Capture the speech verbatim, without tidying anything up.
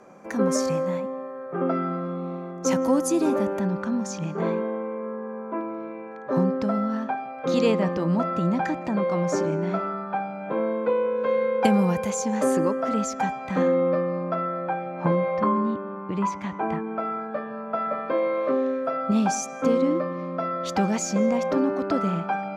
かもしれない。社交辞令だったのかもしれない。本当は綺麗だと思っていなかったのかもしれない。でも私はすごく嬉しかった。本当に嬉しかった。ねえ、知ってる？人が死んだ人のことで